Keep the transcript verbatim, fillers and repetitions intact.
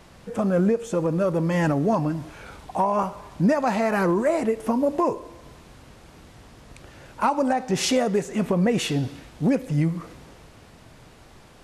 from the lips of another man or woman, or never had I read it from a book. I would like to share this information with you